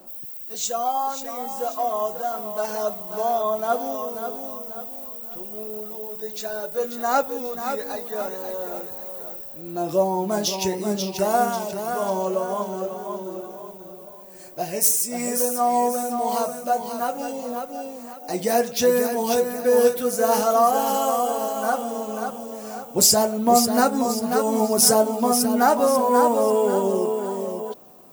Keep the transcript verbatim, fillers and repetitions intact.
نشانی ز آدم به حوا نبود، تو مولود کعبه نبودی اگر مقامش که اینقدر بالا و حسی به نام محبت نبود اگر که محب تو زهرا نبود. مسلمان نبود و مسلمان نبود